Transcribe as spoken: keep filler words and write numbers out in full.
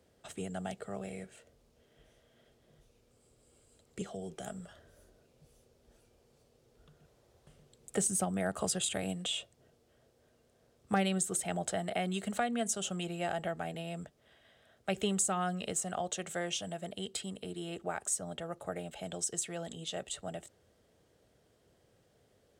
coffee in the microwave. Behold them. This is All Miracles Are Strange. My name is Liz Hamilton, and you can find me on social media under my name. My theme song is an altered version of an eighteen eighty-eight wax cylinder recording of Handel's Israel in Egypt, one of